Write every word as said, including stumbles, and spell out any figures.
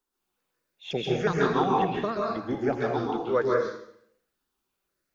Son gouvernement n'est pas le gouvernement de coalition.